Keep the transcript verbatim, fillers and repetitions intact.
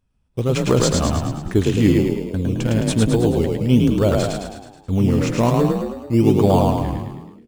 Let us rest now, because you and Lieutenant Smith Oldwick need the rest, and when you are stronger, we will go on.